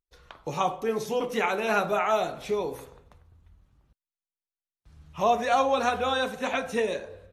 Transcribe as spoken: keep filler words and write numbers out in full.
وحاطين صورتي عليها بعد. شوف هذه أول هدايا فتحتها.